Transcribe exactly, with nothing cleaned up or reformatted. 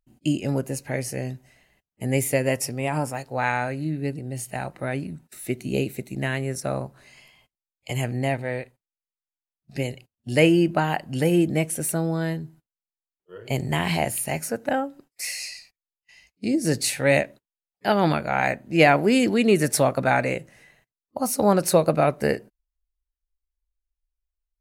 eating with this person. And they said that to me. I was like, wow, you really missed out, bro. You fifty-eight, fifty-nine years old and have never been laid by laid next to someone right. and not had sex with them. You's a trip. Oh my God. Yeah, we, we need to talk about it. Also want to talk about the